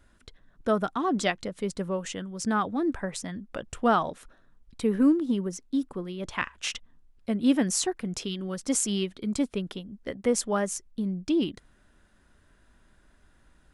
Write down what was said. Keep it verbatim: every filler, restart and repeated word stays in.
though the object of his devotion was not one person, but twelve, to whom he was equally attached. And even Surcantine was deceived into thinking that this was indeed